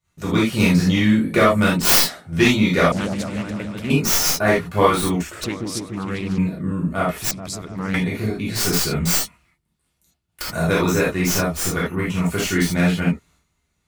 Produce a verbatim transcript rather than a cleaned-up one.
the weekend, new government, the new government, meets a proposal to protect marine, uh, Pacific marine eco ecosystems. Uh, that was at the South Pacific Regional Fisheries Management